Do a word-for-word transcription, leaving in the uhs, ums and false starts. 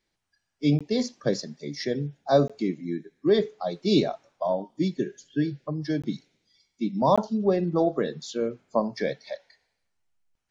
In this presentation, I'll give you the brief idea about Vigor three hundred B, the multi-wave load balancer from Joyetech.